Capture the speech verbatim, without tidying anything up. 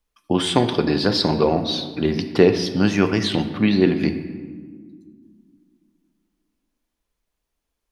Au centre des ascendances, les vitesses mesurées sont plus élevées.